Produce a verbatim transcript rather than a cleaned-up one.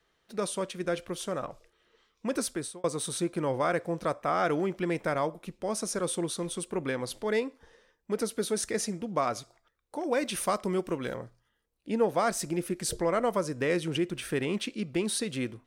da sua atividade profissional. Muitas pessoas associam que inovar é contratar ou implementar algo que possa ser a solução dos seus problemas, porém, muitas pessoas esquecem do básico. Qual é de fato o meu problema? Inovar significa explorar novas ideias de um jeito diferente e bem-sucedido.